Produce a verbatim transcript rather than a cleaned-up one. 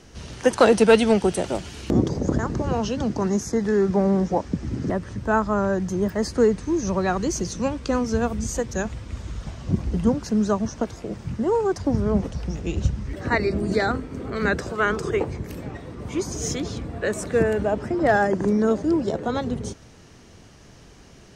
Peut-être qu'on n'était pas du bon côté alors. On trouve rien pour manger, donc on essaie de... Bon, on voit. La plupart euh, des restos et tout, je regardais, c'est souvent quinze heures, dix-sept heures. Et donc, ça nous arrange pas trop. Mais on va trouver, on va trouver. Alléluia, on a trouvé un truc. Juste ici, parce que bah, après, il y, y a une rue où il y a pas mal de petits...